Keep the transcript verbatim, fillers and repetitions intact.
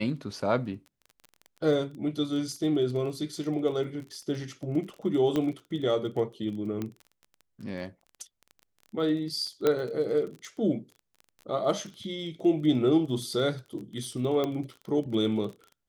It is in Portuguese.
sabe? É, muitas vezes tem mesmo, a não ser que seja uma galera que esteja, tipo, muito curiosa, muito pilhada com aquilo, né? É. Mas, é, é, é, tipo, a- acho que combinando certo, isso não é muito problema.